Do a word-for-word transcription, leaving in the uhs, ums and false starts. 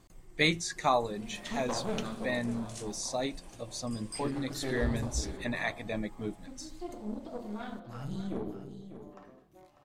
Bates College has been the site of some important experiments and academic movements.